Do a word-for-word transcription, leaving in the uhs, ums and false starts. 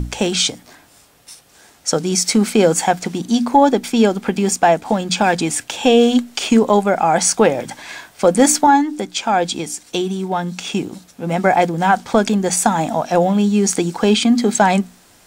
location. So these two fields have to be equal. The field produced by a point charge is K Q over R squared. For this one, the charge is eighty-one Q. Remember, I do not plug in the sign, or I only use the equation to find